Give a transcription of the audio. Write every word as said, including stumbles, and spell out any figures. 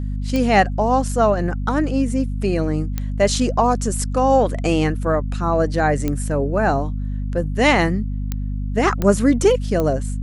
She had also an uneasy feeling that she ought to scold Anne for apologizing so well, but then that was ridiculous.